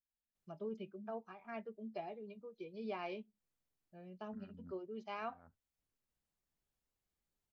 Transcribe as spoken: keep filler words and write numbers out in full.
Mà tôi thì cũng đâu phải ai tôi cũng kể được những câu chuyện như vậy, rồi người ta không Ừ. nghĩ tôi cười tôi sao? À,